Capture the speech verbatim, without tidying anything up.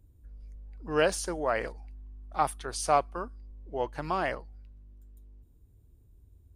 Rest a while. After supper, walk a mile.